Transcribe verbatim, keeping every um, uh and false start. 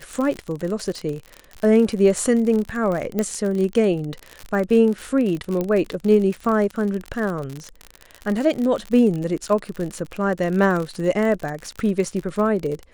frightful velocity, owing to the ascending power it necessarily gained by being freed from a weight of nearly five hundred pounds, and had it not been that its occupants applied their mouths to the airbags previously provided,